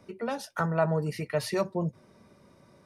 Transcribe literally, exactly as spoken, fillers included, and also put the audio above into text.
compatibles amb la modificació puntual.